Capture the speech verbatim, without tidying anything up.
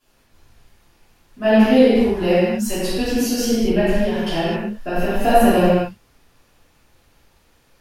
Malgré les problèmes, cette petite société matriarcale va faire face à la